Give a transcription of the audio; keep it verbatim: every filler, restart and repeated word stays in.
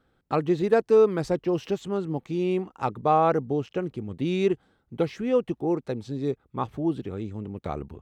Al Jazeera تہٕ Massachusetts منٛز مُقیم اخبار بوسٹن کہِ مُدیٖر، دۄشوٕیو تہِ کوٚر تٔمۍ سٕنٛزِ محفوٗظ رِہٲیی ہُنٛد مُطالبہٕ۔